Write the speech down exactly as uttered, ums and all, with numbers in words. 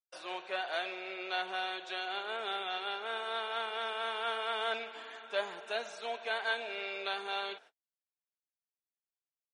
كأنها جان تهتز كأنها